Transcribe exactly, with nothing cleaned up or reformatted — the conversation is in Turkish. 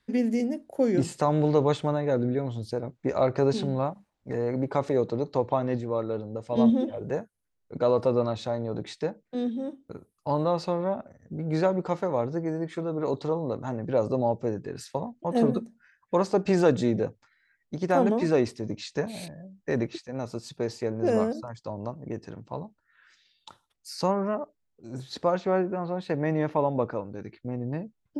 Bildiğini koyun. İstanbul'da başıma ne geldi biliyor musun Serap? Bir Hı. arkadaşımla e, bir kafeye oturduk. Tophane civarlarında Hı falan bir hı. yerde. Galata'dan aşağı iniyorduk işte. Hı hı. Ondan sonra bir güzel bir kafe vardı. Dedik şurada bir oturalım da hani biraz da muhabbet ederiz falan. Evet. Oturduk. Orası da pizzacıydı. İki tane de Tamam. pizza istedik işte. Ee, Dedik işte nasıl spesiyeliniz Ee, varsa işte ondan getirin falan. Sonra e, sipariş verdikten sonra şey menüye falan bakalım dedik. Menüne.